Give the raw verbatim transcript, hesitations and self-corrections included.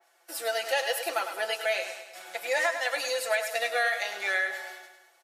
It's really good. This came out really great. If you have never used rice vinegar in your